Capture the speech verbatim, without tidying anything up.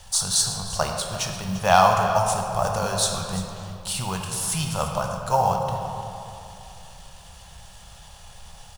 So silver plates which had been vowed or offered by those who had been cured of fever by the god